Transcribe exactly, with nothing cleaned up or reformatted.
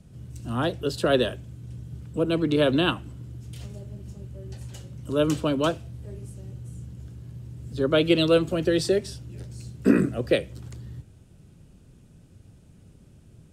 All right, let's try that. What number do you have now? eleven point thirty-six. eleven point what? thirty-six. Is everybody getting eleven point thirty-six? Yes. Okay.